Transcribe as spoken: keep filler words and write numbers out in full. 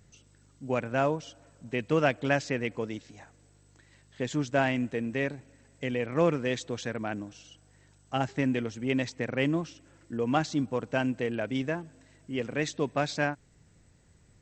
Guardaos de toda clase de codicia. Jesús da a entender el error de estos hermanos. Hacen de los bienes terrenos lo más importante en la vida y el resto pasa